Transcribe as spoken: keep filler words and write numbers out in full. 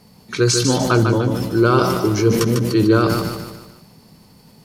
Classement allemand, la au Japon et la